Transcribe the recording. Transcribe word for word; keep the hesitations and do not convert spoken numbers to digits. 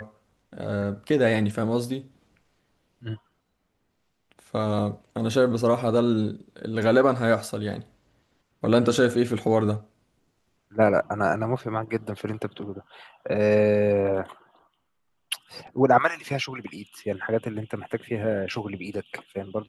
آه كده يعني، فاهم قصدي؟ مم. فانا شايف بصراحة ده ال- اللي غالبا هيحصل يعني. ولا انت شايف ايه في الحوار ده؟ لا لا، انا انا موافق معاك جدا في اللي انت بتقوله ده. أه والاعمال اللي فيها شغل بالايد، يعني الحاجات اللي انت محتاج فيها شغل بايدك، فاهم برضه.